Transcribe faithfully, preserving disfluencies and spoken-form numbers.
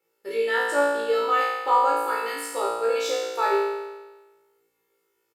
रिणाचो EMI power finance corporation फारीक